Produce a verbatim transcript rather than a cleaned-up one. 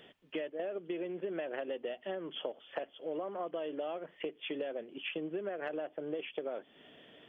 qədər birinci mərhələdə ən çox səs olan adaylar seçkilərin ikinci mərhələsində iştirak